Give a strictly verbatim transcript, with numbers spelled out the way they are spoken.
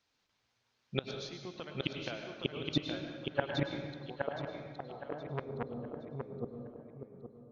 Necessito tranquil·litat, tranquil·litat, i cap